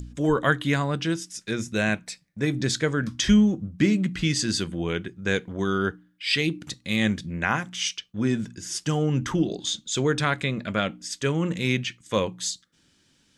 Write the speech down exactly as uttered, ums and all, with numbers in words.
for archaeologists is that they've discovered two big pieces of wood that were shaped and notched with stone tools. So we're talking about Stone Age folks